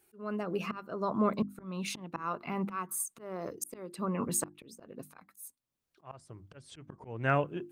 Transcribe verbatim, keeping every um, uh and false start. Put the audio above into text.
one that we have a lot more information about, and that's the serotonin receptors that it affects. Awesome. That's super cool. Now,